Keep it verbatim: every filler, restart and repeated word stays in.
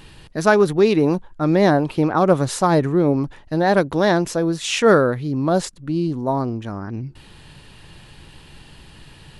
As I was waiting, a man came out of a side room, and at a glance I was sure he must be Long John.